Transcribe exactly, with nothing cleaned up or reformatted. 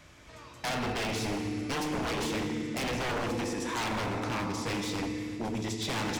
elevation, inspiration, and as always, this is high-level conversation where we just challenge